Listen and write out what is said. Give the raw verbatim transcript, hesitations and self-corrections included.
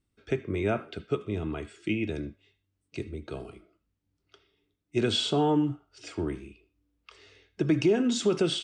pick me up, to put me on my feet and get me going. It is Psalm three that begins with a